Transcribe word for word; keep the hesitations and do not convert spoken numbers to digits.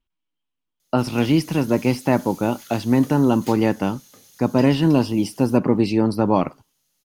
Els registres d'aquesta època esmenten l'ampolleta que apareix en les llistes de provisions de bord.